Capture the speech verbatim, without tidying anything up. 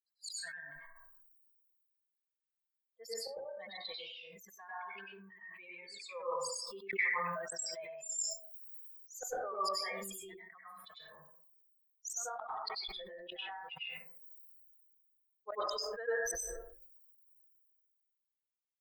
Certainly. This fourth meditation is about looking at various roles each one of us plays. Some roles are easy and comfortable. Some are particularly challenging. What is the purpose?